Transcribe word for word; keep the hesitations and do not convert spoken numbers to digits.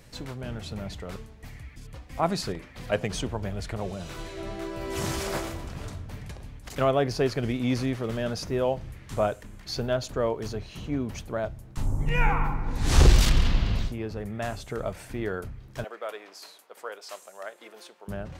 Superman or Sinestro? Obviously, I think Superman is going to win. You know, I'd like to say it's going to be easy for the Man of Steel, but Sinestro is a huge threat. Yeah! He is a master of fear, and everybody's afraid of something, right? Even Superman.